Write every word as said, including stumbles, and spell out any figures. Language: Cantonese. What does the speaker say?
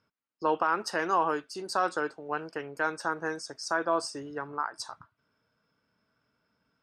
老闆請我去尖沙咀同溫徑間餐廳食西多士飲奶茶